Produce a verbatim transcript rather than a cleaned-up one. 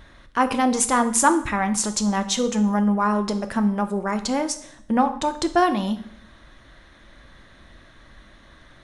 I can understand some parents letting their children run wild and become novel writers, but not Doctor Burney.